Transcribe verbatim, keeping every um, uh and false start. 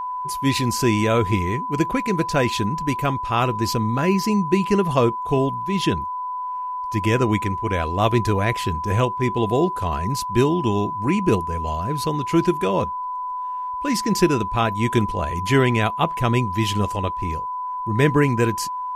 It's Vision C E O here with a quick invitation to become part of this amazing beacon of hope called Vision. Together we can put our love into action to help people of all kinds build or rebuild their lives on the truth of God. Please consider the part you can play during our upcoming Vision-a-thon appeal, remembering that it's